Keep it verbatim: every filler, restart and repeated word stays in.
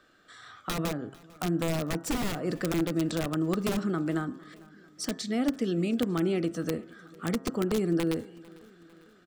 அவள் அந்த வத்சலா இருக்க வேண்டும் என்று அவன் உறுதியாக நம்பினான். சற்று நேரத்தில் மீண்டும் மணி அடித்தது. அடித்து கொண்டே இருந்தது.